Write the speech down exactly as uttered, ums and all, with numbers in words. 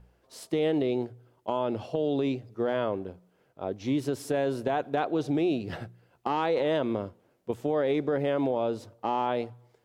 standing on holy ground. Uh, Jesus says that that was me. I am. Before Abraham was, I